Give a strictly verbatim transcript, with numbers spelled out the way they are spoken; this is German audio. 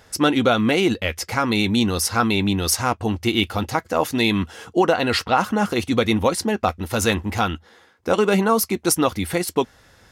dass man über mail at kame dash hame dash h punkt de Kontakt aufnehmen oder eine Sprachnachricht über den Voicemail-Button versenden kann. Darüber hinaus gibt es noch die Facebook-